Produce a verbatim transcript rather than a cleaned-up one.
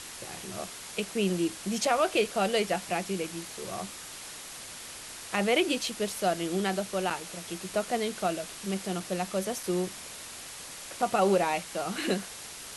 esterno, e quindi diciamo che il collo è già fragile di suo. Avere dieci persone una dopo l'altra che ti toccano il collo, che ti mettono quella cosa su, fa paura, ecco.